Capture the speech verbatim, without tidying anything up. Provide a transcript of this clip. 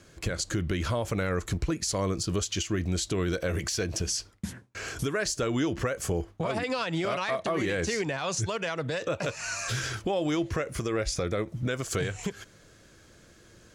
Cast could be half an hour of complete silence of us just reading the story that Eric sent us. The rest, though, we all prep for. Well, oh, hang on. You uh, and I have to uh, read oh, yes. it too now. Slow down a bit. Well, we all prep for the rest, though. Don't never fear.